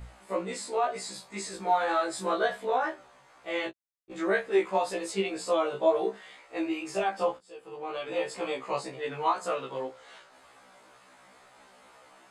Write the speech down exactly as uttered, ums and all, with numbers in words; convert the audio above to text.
from this light, this is this is my uh, this is my left light, and directly across, and it's hitting the side of the bottle, and the exact opposite for the one over there. It's coming across and hitting the right side of the bottle.